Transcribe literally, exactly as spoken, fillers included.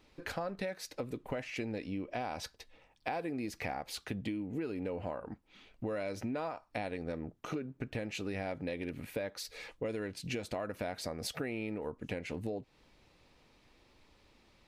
In the context of the question that you asked, adding these caps could do really no harm, whereas not adding them could potentially have negative effects, whether it's just artifacts on the screen or potential volt.